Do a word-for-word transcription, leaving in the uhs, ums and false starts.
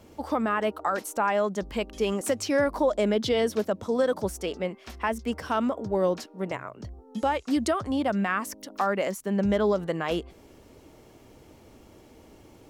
Chromatic art style depicting satirical images with a political statement has become world-renowned. But you don't need a masked artist in the middle of the night